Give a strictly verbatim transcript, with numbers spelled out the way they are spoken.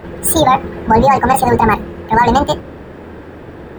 Seabird volvió al comercio de ultramar, probablemente